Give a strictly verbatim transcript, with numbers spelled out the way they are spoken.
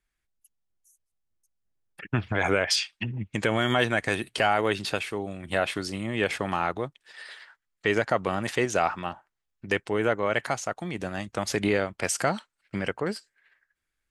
Verdade. Então vamos imaginar que a, que a água a gente achou um riachozinho e achou uma água, fez a cabana e fez arma. Depois agora é caçar comida, né? Então seria pescar, primeira coisa?